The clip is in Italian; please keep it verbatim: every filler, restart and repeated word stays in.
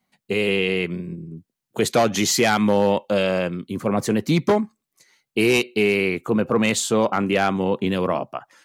E, quest'oggi siamo eh, informazione tipo e, e come promesso andiamo in Europa.